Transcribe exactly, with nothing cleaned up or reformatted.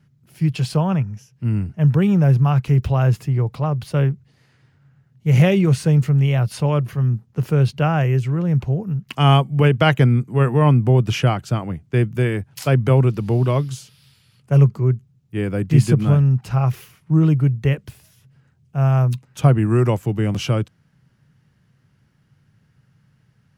future signings mm. and bringing those marquee players to your club. So, yeah, how you're seen from the outside from the first day is really important. Uh, we're back in. We're we're on board the Sharks, aren't we? They they they belted the Bulldogs. They look good. Yeah, they did. Discipline, didn't they? Tough, really good depth. Um, Toby Rudolph will be on the show